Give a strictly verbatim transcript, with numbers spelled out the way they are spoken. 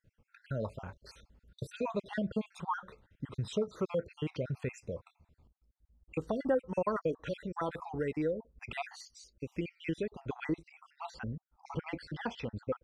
Halifax. To see how the campaigns work, you can search for their page on Facebook. To find out more about Talking Radical Radio, the guests, the theme music, and the ways that you can listen, or to make suggestions about